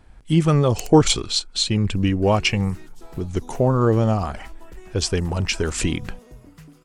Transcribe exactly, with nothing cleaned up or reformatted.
Even the horses seem to be watching with the corner of an eye as they munch their feed.